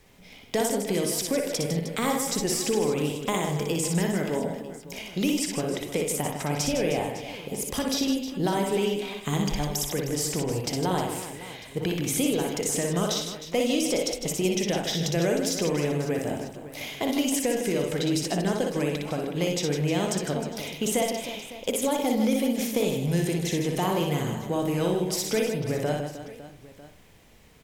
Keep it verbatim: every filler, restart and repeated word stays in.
doesn't feel scripted and adds to the story and is memorable. Lee's quote fits that criteria. It's punchy, lively, and helps bring the story to life. The B B C liked it so much, they used it as the introduction to their own story on the river. And Lee Schofield produced another great quote later in the article. He said, "It's like a living thing moving through the valley now, while the old straightened river